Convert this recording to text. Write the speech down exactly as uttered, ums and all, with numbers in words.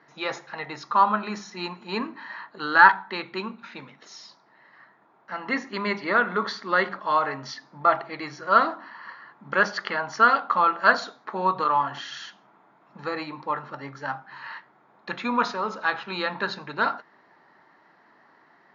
Yes, and it is commonly seen in lactating females. And this image here looks like orange, but it is a breast cancer called as peau d'orange. Very important for the exam. The tumor cells actually enters into the